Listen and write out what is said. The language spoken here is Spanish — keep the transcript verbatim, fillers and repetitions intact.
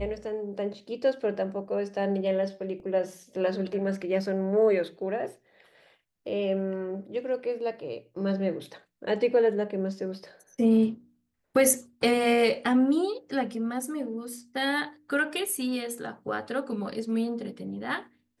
Ya no están tan chiquitos, pero tampoco están ya en las películas, las últimas que ya son muy oscuras. Em, yo creo que es la que más me gusta. ¿A ti cuál es la que más te gusta? Sí, pues eh, a mí la que más me gusta, creo que sí es la cuatro, como es muy entretenida.